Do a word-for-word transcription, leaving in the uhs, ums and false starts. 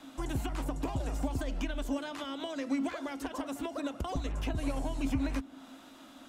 We deserve us a bonus. Bro say get him, it's whatever I'm on it. We ride around town trying to smoke an opponent. Killing your homies, you niggas.